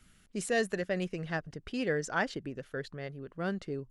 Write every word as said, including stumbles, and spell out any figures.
He says that if anything happened to Peters, I should be the first man he would run to.